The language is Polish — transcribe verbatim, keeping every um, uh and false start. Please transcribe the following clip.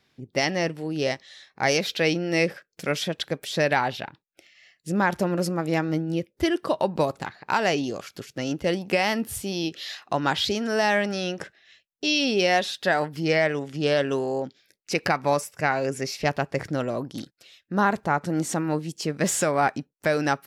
denerwuje, a jeszcze innych troszeczkę przeraża. Z Martą rozmawiamy nie tylko o botach, ale i o sztucznej inteligencji, o machine learning i jeszcze o wielu, wielu ciekawostkach ze świata technologii. Marta to niesamowicie wesoła i pełna